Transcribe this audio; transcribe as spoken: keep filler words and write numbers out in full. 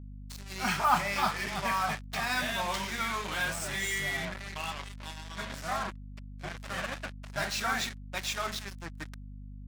M O U S E. That shows you. That shows you the